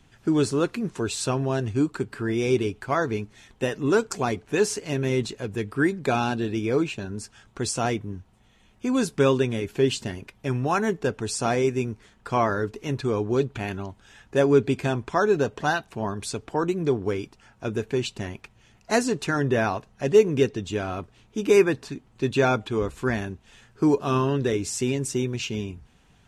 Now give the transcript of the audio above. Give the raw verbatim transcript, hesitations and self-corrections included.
who was looking for someone who could create a carving that looked like this image of the Greek god of the oceans, Poseidon. He was building a fish tank and wanted the Poseidon carved into a wood panel that would become part of the platform supporting the weight of the fish tank. As it turned out, I didn't get the job. He gave it to, the job to a friend who owned a C N C machine.